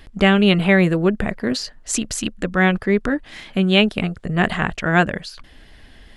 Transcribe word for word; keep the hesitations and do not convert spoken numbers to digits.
Downy and Hairy the woodpeckers, Seep Seep the brown creeper, and Yank Yank the nuthatch are others.